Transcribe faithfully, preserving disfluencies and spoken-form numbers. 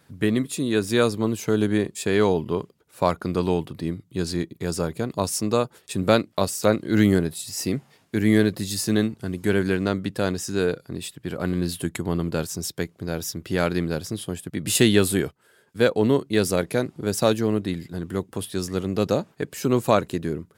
Benim için yazı yazmanın şöyle bir şeyi oldu. Farkındalığı oldu diyeyim yazı yazarken. Aslında şimdi ben aslen ürün yöneticisiyim. Ürün yöneticisinin hani görevlerinden bir tanesi de hani işte bir analiz dokümanı mı dersin, spec mi dersin, P R D mi dersin, sonuçta bir, bir şey yazıyor. Ve onu yazarken ve sadece onu değil hani blog post yazılarında da hep şunu fark ediyorum.